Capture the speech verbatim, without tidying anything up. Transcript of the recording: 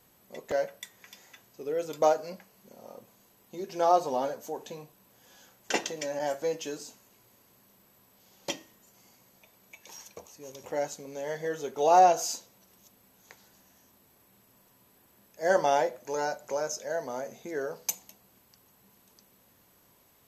Okay, so there is a button, uh, huge nozzle on it, fourteen, fourteen and a half inches. See on the Craftsman there. Here's a glass Aramite, gla glass Aramite here.